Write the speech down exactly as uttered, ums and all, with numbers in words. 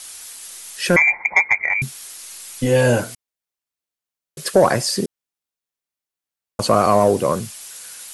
Show. Yeah. Twice. I was like, oh, hold on.